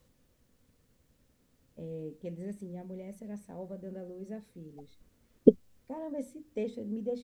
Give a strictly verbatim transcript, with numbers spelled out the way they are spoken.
É, quer dizer assim, a mulher será salva dando à luz a filhos. Caramba, esse texto ele me deixa